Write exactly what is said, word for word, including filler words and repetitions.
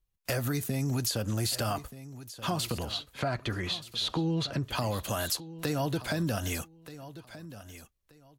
everything would suddenly stop. Hospitals, factories, schools, and power plants, they all depend on you. They all depend on you.